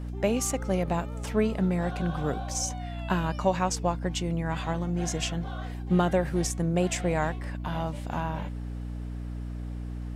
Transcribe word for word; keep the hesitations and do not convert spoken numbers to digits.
basically about three American groups. Uh, Coalhouse Walker Junior, a Harlem musician, Mother, who's the matriarch of uh,